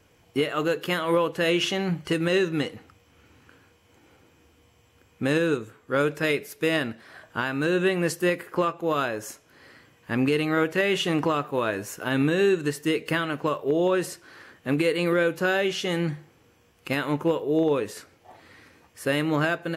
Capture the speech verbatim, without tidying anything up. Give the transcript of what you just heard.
Yeah, I'll get counter rotation to movement. Move, rotate, spin. I'm moving the stick clockwise. I'm getting rotation clockwise. I move the stick counterclockwise. I'm getting rotation counterclockwise. Same will happen